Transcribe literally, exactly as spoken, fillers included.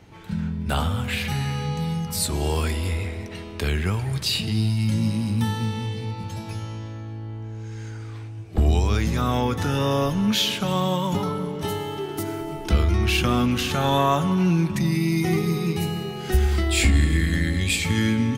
那是你昨夜的柔情，我要登上登上山顶去寻